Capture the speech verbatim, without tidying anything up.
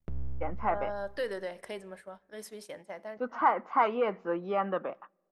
咸菜呗。呃，对对对，可以这么说，类似于咸菜，但是就菜菜叶子腌的呗。